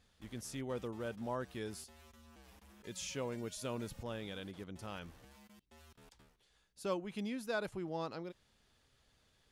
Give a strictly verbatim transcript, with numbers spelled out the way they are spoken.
You can see where the red mark is. It's showing which zone is playing at any given time. So we can use that if we want. I'm gonna